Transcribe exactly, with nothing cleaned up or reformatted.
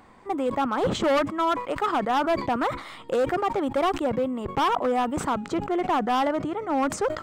දේ තමයි short note එක හදාගත්තම ඒක මත විතරක් යැපෙන්න එපා. ඔයාගේ සබ්ජෙක්ට් වලට අදාළව තියෙන නෝට්ස් උත්